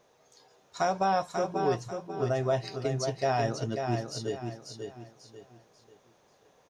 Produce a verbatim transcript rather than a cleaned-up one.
Pa fath o fwyd byddai well gen ti gael yn y bwyty?